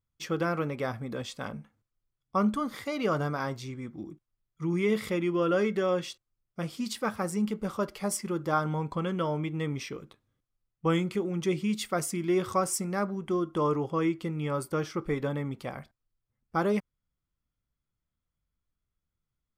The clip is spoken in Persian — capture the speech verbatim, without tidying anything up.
شدن رو نگه می داشتن. آنتون خیلی آدم عجیبی بود. روحیه خیلی بالایی داشت و هیچ وقت از این که بخواد کسی رو درمان کنه ناامید نمی شد. با اینکه اونجا هیچ وسیله خاصی نبود و داروهایی که نیاز داشت رو پیدا نمی کرد. برای